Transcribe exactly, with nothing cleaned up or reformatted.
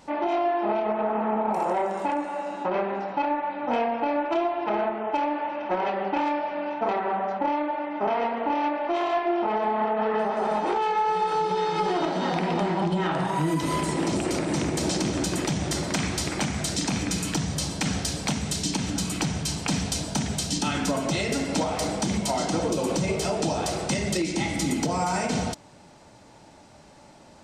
N Y, and they ask me why.